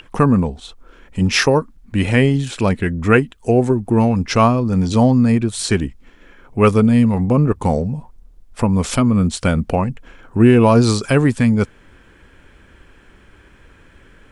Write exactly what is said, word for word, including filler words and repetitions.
criminals. In short, behaves like a great overgrown child in his own native city, where the name of Bundercombe, from the feminine standpoint, realizes everything that